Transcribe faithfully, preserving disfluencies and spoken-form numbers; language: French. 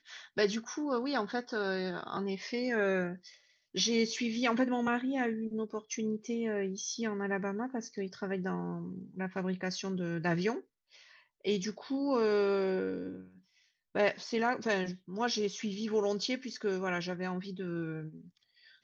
Bah, du coup, euh, oui, en fait, euh, en effet, euh, j'ai suivi. En fait, mon mari a eu une opportunité euh, ici en Alabama parce qu'il travaille dans la fabrication de d'avions. Et du coup, euh, bah, c'est là. Enfin, moi, j'ai suivi volontiers puisque voilà, j'avais envie de